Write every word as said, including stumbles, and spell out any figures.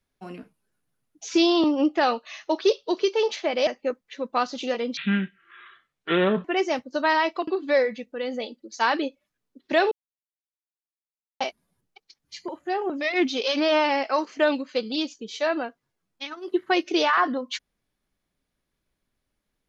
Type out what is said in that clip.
Sim, então, o que, o que tem diferença que eu tipo, posso te garantir? É, por exemplo, tu vai lá e compra o verde, por exemplo, sabe? Frango, tipo, o frango verde, ele é, ou frango feliz, que chama, é um que foi criado, tipo,